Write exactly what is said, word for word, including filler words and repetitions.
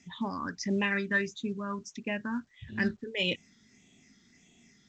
hard to marry those two worlds together. Mm. And for me,